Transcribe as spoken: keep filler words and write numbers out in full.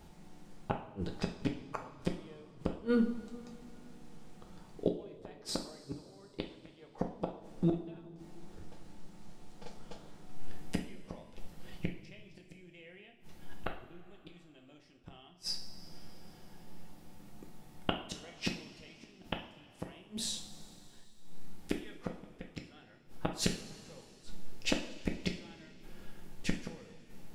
and click the video button. All effects are ignored in the video crop window. Video crop. You can change the viewed area and movement using the motion paths. And direction rotation and keyframes. Video crop Pic Designer has several controls. Check the Pic Designer tutorial.